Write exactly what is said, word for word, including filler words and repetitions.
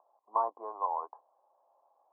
My dear Lord,